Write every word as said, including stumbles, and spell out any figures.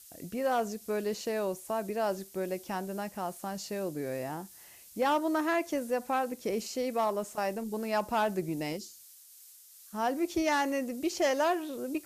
Birazcık böyle şey olsa, birazcık böyle kendine kalsan şey oluyor ya. Ya bunu herkes yapardı ki eşeği bağlasaydım bunu yapardı Güneş. Halbuki yani bir şeyler bir